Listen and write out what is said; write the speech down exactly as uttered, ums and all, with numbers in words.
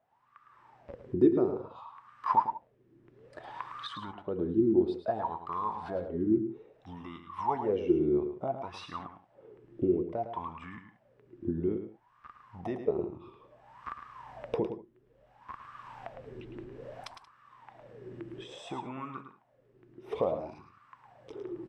Départ. Point. Sous le toit de l'immense aéroport, virgule, les voyageurs impatients ont attendu le départ. Point. Seconde phrase.